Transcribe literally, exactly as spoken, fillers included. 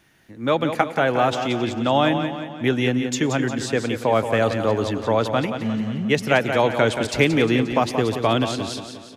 Melbourne, Melbourne Cup Day last year was nine million two hundred seventy-five thousand dollars in prize money. Mm-hmm. Yesterday at the Gold Coast was ten million dollars, plus there was bonuses.